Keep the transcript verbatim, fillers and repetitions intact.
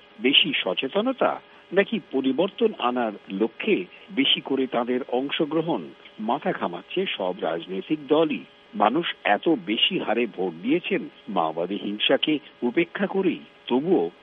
বেশি সচেতনতা নাকি পরিবর্তন আনার লক্ষ্যে বেশি করে তাদের অংশগ্রহণ মাথা ঘামাচ্ছে সব রাজনৈতিক দলই। মানুষ এত বেশি হারে ভোট দিয়েছেন মাওবাদী হিংসাকে উপেক্ষা করেই, তবুও